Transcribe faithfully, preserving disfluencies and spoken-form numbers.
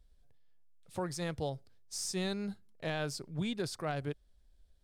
For example, sin, as we describe it,